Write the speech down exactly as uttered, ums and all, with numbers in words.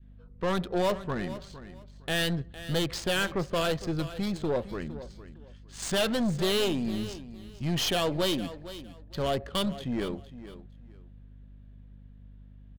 burnt offerings, and make sacrifices of peace offerings. Seven days you shall wait till I come to you.